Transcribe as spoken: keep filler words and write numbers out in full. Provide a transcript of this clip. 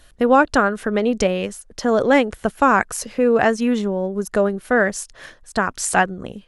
They walked on for many days, till at length the fox, who, as usual, was going first, stopped suddenly.